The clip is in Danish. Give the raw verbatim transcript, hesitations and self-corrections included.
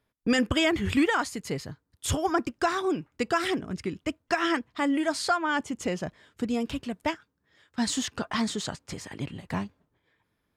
Men Brian lytter også til Tessa. Tro mig, det gør hun. Det gør han, undskyld. Det gør han. Han lytter så meget til Tessa, fordi han kan ikke lade være. For han synes, han synes også, Tessa er lidt lækker, ikke?